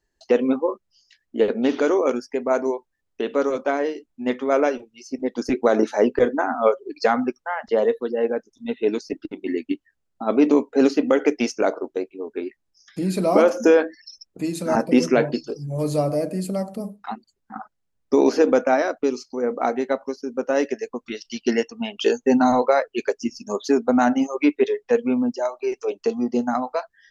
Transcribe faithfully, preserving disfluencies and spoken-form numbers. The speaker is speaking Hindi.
पिक्चर में हो या में करो, और उसके बाद वो पेपर होता है नेट वाला, यूजीसी नेट, उसे क्वालिफाई करना और एग्जाम लिखना, जेआरएफ हो जाएगा तो तुम्हें फेलोशिप भी मिलेगी। अभी तो फेलोशिप बढ़ के तीस लाख रुपए की हो गई है। तीस लाख? बस। तीस हाँ, लाख तो तीस फिर लाख बहुत की तो बहुत ज्यादा है, तीस लाख तो। हाँ, हाँ। तो उसे बताया, फिर उसको अब आगे का प्रोसेस बताया कि देखो पीएचडी के लिए तुम्हें एंट्रेंस देना होगा, एक अच्छी सिनॉप्सिस बनानी होगी, फिर इंटरव्यू में जाओगे तो इंटरव्यू देना होगा,